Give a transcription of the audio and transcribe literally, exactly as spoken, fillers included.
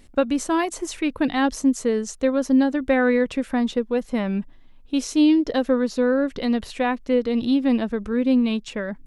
But besides his frequent absences, there was another barrier to friendship with him. He seemed of a reserved and abstracted and even of a brooding nature.